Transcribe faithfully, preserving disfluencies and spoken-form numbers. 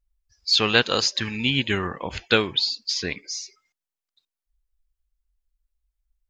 So let us do neither of those things.